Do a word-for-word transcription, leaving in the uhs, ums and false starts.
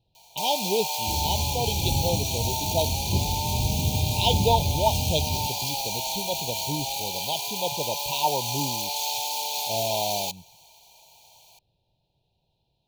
I'm with you. I'm starting to get nervous over it because I don't want Texas to beat them. It's too much of a boost for them. Not too much of a power move. Um,